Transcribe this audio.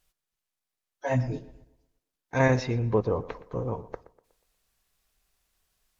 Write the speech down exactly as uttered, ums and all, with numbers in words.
Eh sì, eh sì, un po' troppo, un po' troppo.